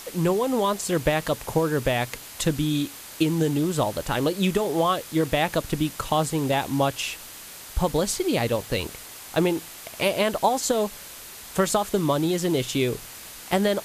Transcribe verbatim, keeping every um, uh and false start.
no one wants their backup quarterback to be in the news all the time. Like, you don't want your backup to be causing that much publicity, I don't think. I mean, and also, first off, the money is an issue. And then